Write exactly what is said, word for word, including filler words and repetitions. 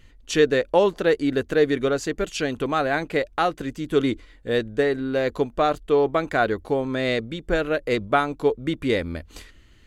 cede oltre il tre virgola sei per cento, male anche altri titoli eh, del comparto bancario come BPER e Banco B P M.